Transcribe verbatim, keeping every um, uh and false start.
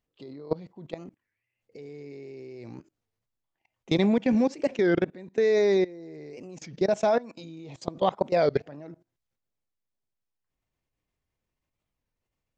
que ellos escuchan, eh, tienen muchas músicas que de repente ni siquiera saben y son todas copiadas de español.